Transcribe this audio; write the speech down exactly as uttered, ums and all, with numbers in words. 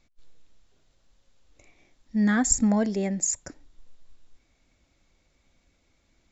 на смоленск